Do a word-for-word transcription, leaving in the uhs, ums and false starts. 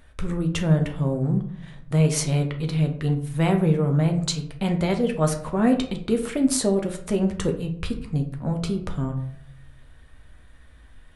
returned home, they said it had been very romantic and that it was quite a different sort of thing to a picnic or tea party.